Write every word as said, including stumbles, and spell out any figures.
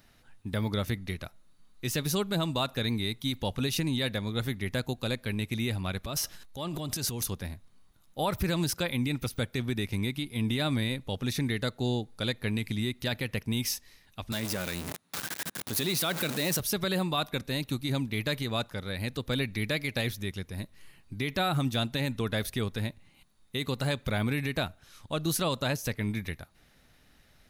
Demographic data. इस episode में हम बात करेंगे कि पॉपुलेशन या डेमोग्राफिक डेटा को कलेक्ट करने के लिए हमारे पास कौन कौन से सोर्स होते हैं, और फिर हम इसका इंडियन पर्सपेक्टिव भी देखेंगे कि इंडिया में पॉपुलेशन डेटा को कलेक्ट करने के लिए क्या क्या टेक्निक्स अपनाई जा रही हैं। तो चलिए स्टार्ट करते हैं। सबसे पहले हम बात करते हैं, क्योंकि हम डेटा की बात कर रहे हैं तो पहले डेटा के टाइप्स देख लेते हैं। डेटा हम जानते हैं दो टाइप्स के होते हैं, एक होता है प्राइमरी डेटा और दूसरा होता है सेकेंडरी डेटा।